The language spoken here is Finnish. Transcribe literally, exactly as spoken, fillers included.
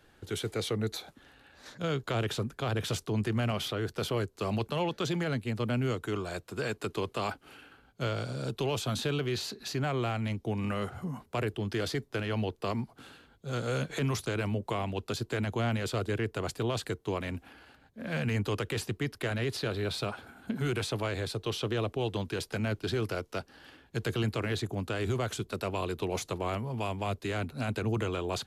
Tietysti tässä on nyt kahdeksan, kahdeksas tunti menossa yhtä soittoa, mutta on ollut tosi mielenkiintoinen yö kyllä, että, että tuota, tuloshan selvisi sinällään niin kuin pari tuntia sitten jo, mutta ennusteiden mukaan, mutta sitten ennen kuin ääniä saatiin riittävästi laskettua, niin, niin tuota kesti pitkään ja itse asiassa yhdessä vaiheessa tuossa vielä puoli tuntia sitten näytti siltä, että, että Clintonin esikunta ei hyväksy tätä vaalitulosta, vaan, vaan vaatii äänten uudelleen